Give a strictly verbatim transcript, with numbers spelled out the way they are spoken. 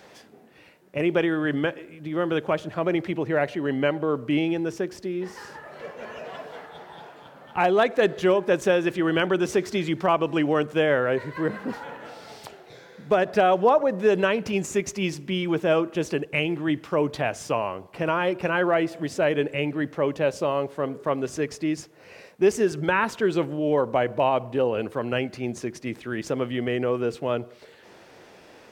Anybody, rem- do you remember the question? How many people here actually remember being in the sixties? I like that joke that says if you remember the sixties, you probably weren't there. Right? But uh, what would the nineteen sixties be without just an angry protest song? Can I can I recite an angry protest song from, from the sixties? This is Masters of War by Bob Dylan from nineteen sixty-three. Some of you may know this one.